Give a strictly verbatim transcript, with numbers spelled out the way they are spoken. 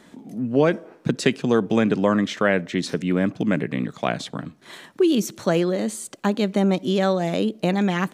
What particular blended learning strategies have you implemented in your classroom? We use Playlist. I give them an E L A and a math